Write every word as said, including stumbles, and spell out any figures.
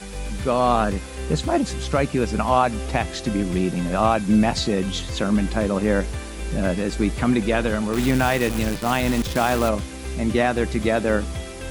God. This might strike you as an odd text to be reading, an odd message, sermon title here, uh, as we come together and we're united, you know, Zion and Shiloh, and gather together